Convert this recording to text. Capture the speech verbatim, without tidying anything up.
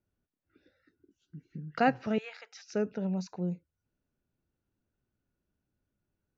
как проехать в центр москвы